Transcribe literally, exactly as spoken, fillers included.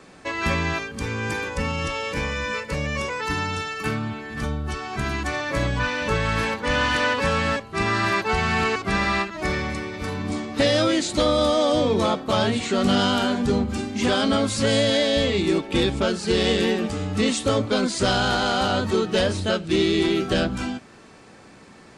Eu estou apaixonado, já não sei o que fazer. Estou cansado desta vida.